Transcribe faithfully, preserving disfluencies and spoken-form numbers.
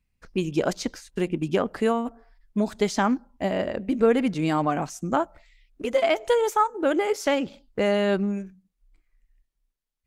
Bilgi açık, sürekli bilgi akıyor. Muhteşem e, bir böyle bir dünya var aslında. Bir de enteresan böyle şey... E,